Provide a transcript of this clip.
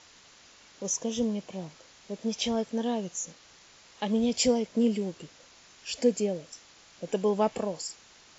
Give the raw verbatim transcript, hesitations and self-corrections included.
Вот скажи мне правду. Вот мне человек нравится, а меня человек не любит. Что делать? Это был вопрос.